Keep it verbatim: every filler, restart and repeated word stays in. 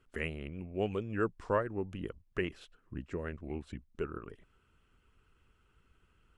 "Vain woman, your pride will be abased," rejoined Wolsey bitterly.